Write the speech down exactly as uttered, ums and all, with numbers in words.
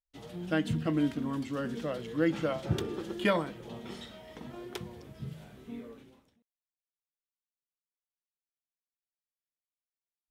Thanks for coming into Norm's Rare Guitars. Great job. Killing it.